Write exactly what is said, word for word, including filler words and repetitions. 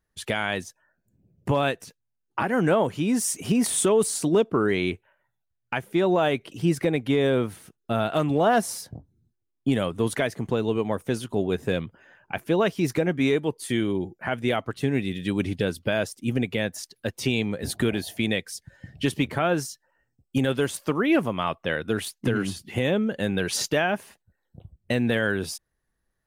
guys, but I don't know. He's he's so slippery. I feel like he's going to give, uh, unless, you know, those guys can play a little bit more physical with him. I feel like he's going to be able to have the opportunity to do what he does best, even against a team as good as Phoenix, just because, you know, there's three of them out there. There's there's mm-hmm. him, and there's Steph, and there's